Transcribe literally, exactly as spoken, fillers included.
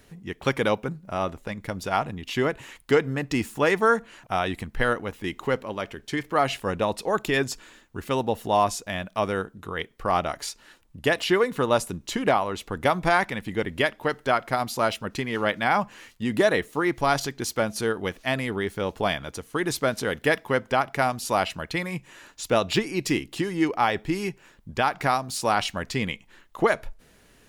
You click it open, uh, the thing comes out and you chew it. Good minty flavor. Uh, you can pair it with the Quip electric toothbrush for adults or kids, refillable floss, and other great products. Get chewing for less than two dollars per gum pack. And if you go to getquip.com slash martini right now, you get a free plastic dispenser with any refill plan. That's a free dispenser at getquip.com slash martini, spelled G E T Q U I P dot com slash martini. Quip,